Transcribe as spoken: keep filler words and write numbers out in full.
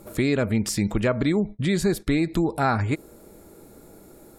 Feira vinte e cinco de abril diz respeito à